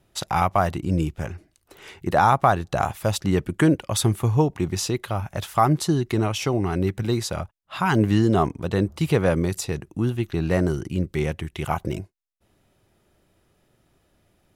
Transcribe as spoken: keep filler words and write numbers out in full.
arbejde i Nepal. Et arbejde, der først lige er begyndt, og som forhåbentlig vil sikre, at fremtidige generationer af nepalesere har en viden om, hvordan de kan være med til at udvikle landet i en bæredygtig retning.